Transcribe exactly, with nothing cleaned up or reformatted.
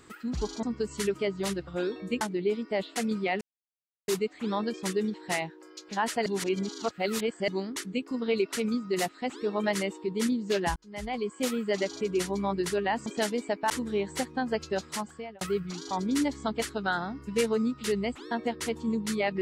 Tout pour sont aussi l'occasion de creux, d'écart de l'héritage familial, au détriment de son demi-frère. Grâce à l'amour et c'est bon, découvrez les prémices de la fresque romanesque d'Émile Zola. Nana, les séries adaptées des romans de Zola sont servées à part ouvrir certains acteurs français à leur début. En mille neuf cent quatre-vingt-un, Véronique Jeunesse interprète inoubliable